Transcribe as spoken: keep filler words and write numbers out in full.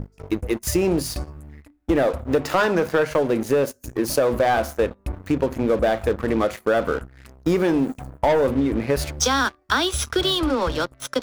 it, it seems, you know, the time the threshold exists is so vast that people can go back there pretty much forever. Even all of mutant history. じゃあ、アイスクリームをよっつく